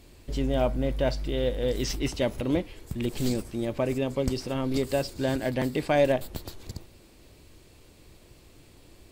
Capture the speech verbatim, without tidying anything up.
चीज़ें आपने टेस्ट इस इस चैप्टर में लिखनी होती हैं। फॉर एग्जांपल जिस तरह हम ये टेस्ट प्लान आइडेंटिफायर है,